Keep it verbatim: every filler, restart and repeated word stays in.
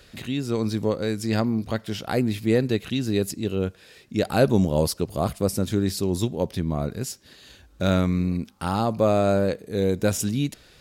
Krise und sie, sie haben praktisch eigentlich während der Krise jetzt ihre, ihr Album rausgebracht, was natürlich so suboptimal ist. Ähm, aber äh, das Lied